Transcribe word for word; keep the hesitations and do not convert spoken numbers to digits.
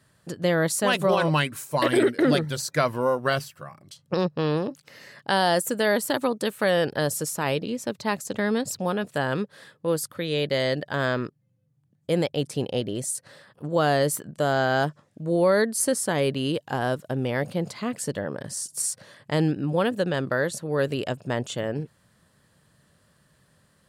There are several. Like one might find, like discover a restaurant. Mm-hmm. Uh, so there are several different uh, societies of taxidermists. One of them was created um, in the eighteen eighties, was the Ward Society of American Taxidermists. And one of the members, worthy of mention,